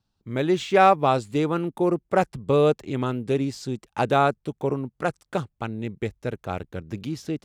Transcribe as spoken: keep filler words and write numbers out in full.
Malaysia واسدیون کوٚر پرٛٮ۪تھ بٲتھ ایٖماندٲری سۭتۍ ادا تہٕ کوٚرُن پرٛٮ۪تھ کانٛہہ پننہِ بہتر کارکردٕگی سۭتۍ۔